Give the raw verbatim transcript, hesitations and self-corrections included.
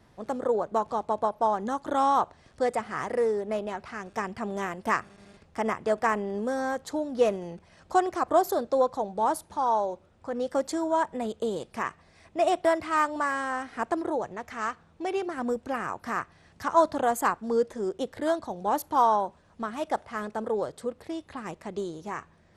ของตำรวจบก.ปปป.นอกรอบเพื่อจะหารือในแนวทางการทำงานค่ะขณะเดียวกันเมื่อช่วงเย็นคนขับรถส่วนตัวของบอสพอลคนนี้เขาชื่อว่านายเอกค่ะนายเอกเดินทางมาหาตำรวจนะคะไม่ได้มามือเปล่าค่ะเขาเอาโทรศัพท์มือถืออีกเครื่องของบอสพอลมาให้กับทางตำรวจชุดคลี่คลายคดีค่ะ